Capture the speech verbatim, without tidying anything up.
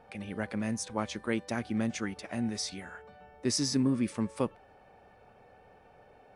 and he recommends to watch a great documentary to end this year. This is a movie from football.